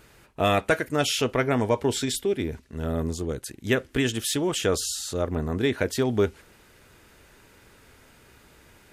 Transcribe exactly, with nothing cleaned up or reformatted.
А, так как наша программа «Вопросы истории» а, называется, я прежде всего сейчас, Армен, Андрей, хотел бы